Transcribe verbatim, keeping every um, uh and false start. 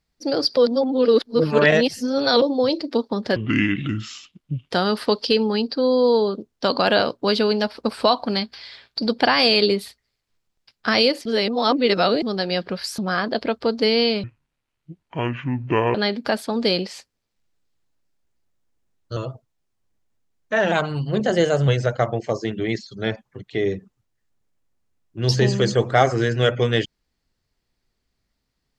meus posts do Guru do Não é Fluminense zoando muito por conta deles. Então eu foquei muito. Então agora, hoje eu ainda eu foco, né? Tudo pra eles. Aí eu usei um algoritmo da minha profissão para poder ajudar na educação deles. Ó. É, muitas vezes as mães acabam fazendo isso, né? Porque não sei se foi Sim. seu caso, às vezes não é planejado.